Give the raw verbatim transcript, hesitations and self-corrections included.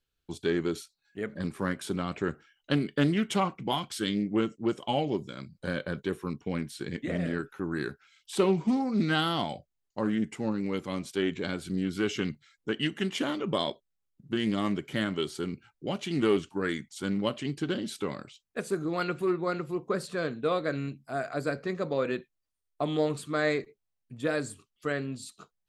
Davis, yep. and Frank Sinatra. And and you talked boxing with, with all of them at, at different points in, yeah. in your career. So who now are you touring with on stage as a musician that you can chat about being on the canvas and watching those greats and watching today's stars? That's a wonderful, wonderful question, Doug. And uh, as I think about it, amongst my jazz friends,